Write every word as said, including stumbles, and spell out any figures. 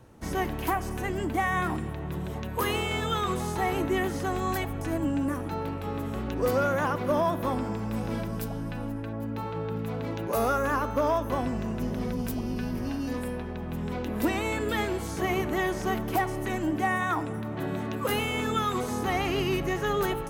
Casting down, we will say there's a lifting up. We're above only, we're above only. Women say there's a casting down, we will say there's a lifting